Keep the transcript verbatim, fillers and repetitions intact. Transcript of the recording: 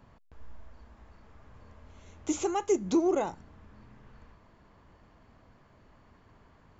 ты сама ты дура